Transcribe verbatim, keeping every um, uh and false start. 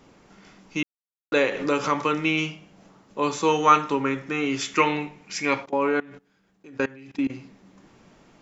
he that the company also want to maintain its strong Singaporean identity